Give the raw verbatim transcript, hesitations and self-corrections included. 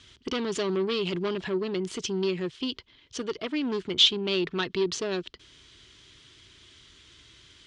The demoiselle Marie had one of her women sitting near her feet, so that every movement she made might be observed.